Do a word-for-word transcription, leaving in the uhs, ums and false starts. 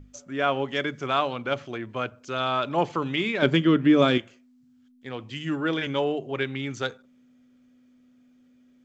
yeah, we'll get into that one definitely. But uh, no, for me, I think it would be like, you know, do you really know what it means that